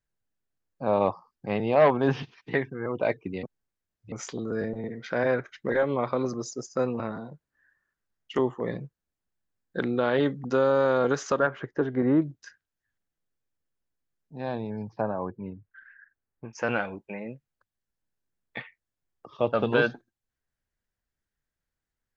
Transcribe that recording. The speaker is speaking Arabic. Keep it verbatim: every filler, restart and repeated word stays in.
اه يعني اه بنسبة تسعين في المية متأكد يعني. اصل مش عارف، مش بجمع خالص، بس استنى هشوفه يعني. اللعيب ده لسه رايح بشكتاش جديد. يعني من سنة أو اتنين. من سنة أو اتنين. خط طب نص.